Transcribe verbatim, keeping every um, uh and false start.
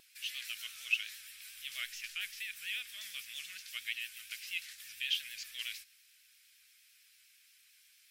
что-то похожее. И Waxy Taxi дает вам возможность погонять на такси с бешеной скоростью.